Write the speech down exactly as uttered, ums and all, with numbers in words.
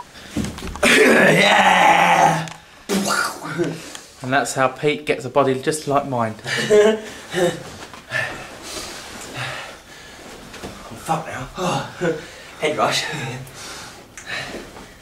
Yeah! And that's how Pete gets a body just like mine. Oh, fuck now. Oh, head rush.